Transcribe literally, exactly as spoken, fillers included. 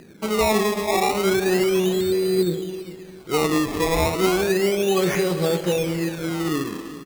ولسان وشفتين